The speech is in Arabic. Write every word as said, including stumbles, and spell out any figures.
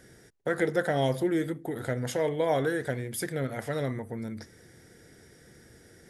فاكر ده كان على طول يجيب كو- كان ما شاء الله عليه، كان يمسكنا من قفانا لما كنا